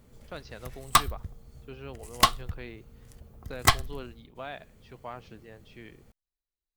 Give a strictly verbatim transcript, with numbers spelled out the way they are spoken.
赚钱的工具吧，就是我们完全可以在工作以外去花时间去